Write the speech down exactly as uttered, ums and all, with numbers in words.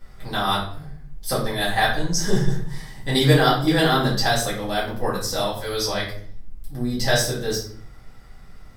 not something that happens. And even on, even on the test, like the lab report itself, it was like we tested this